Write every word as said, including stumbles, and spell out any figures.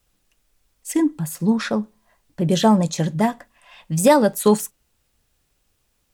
Сын послушал, побежал на чердак, взял отцовский